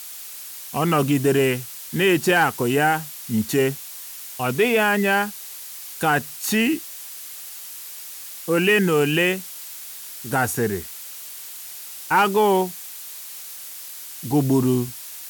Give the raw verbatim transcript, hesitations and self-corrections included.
Ọ nọgidere na-eche akụ ya nche. Ọ dịghị anya ka chi ole na ole gasịrị, agụụ gụgburu